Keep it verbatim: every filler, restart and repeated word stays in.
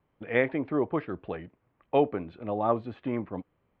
Acting through a pusher plate opens and allows the steam from